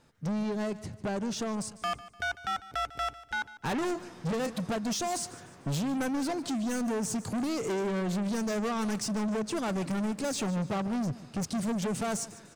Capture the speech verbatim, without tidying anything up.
Direct, pas de chance. Allô? Direct, pas de chance? J'ai ma maison qui vient de s'écrouler et euh, je viens d'avoir un accident de voiture avec un éclat sur mon pare-brise. Qu'est-ce qu'il faut que je fasse?